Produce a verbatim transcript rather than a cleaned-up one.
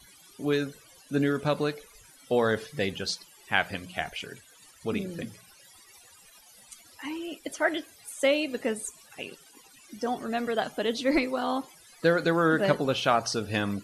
with the New Republic, or if they just have him captured. What do you mm. think? I it's hard to say because I don't remember that footage very well. There, there were but... a couple of shots of him